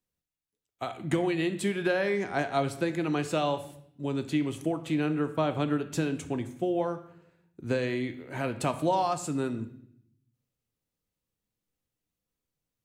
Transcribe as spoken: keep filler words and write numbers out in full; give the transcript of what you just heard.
uh, going into today, I, I was thinking to myself when the team was fourteen under five hundred at ten and twenty-four, they had a tough loss, and then